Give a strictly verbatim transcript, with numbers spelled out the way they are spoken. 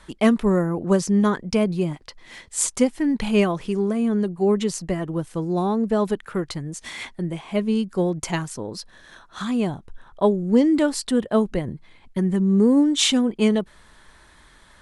The emperor was not dead yet. Stiff and pale, he lay on the gorgeous bed with the long velvet curtains and the heavy gold tassels. High up, a window stood open, and the moon shone in.